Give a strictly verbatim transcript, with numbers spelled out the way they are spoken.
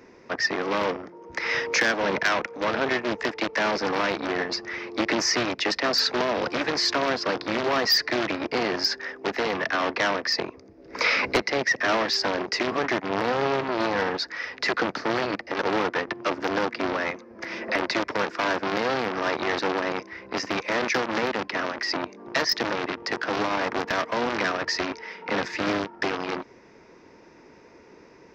galaxy alone. Traveling out one hundred fifty thousand light years, you can see just how small even stars like U Y Scuti is within our galaxy. It takes our sun two hundred million years to complete an orbit of the Milky Way, and two point five million light years away is the Andromeda Galaxy, estimated to collide with our own galaxy in a few billion years.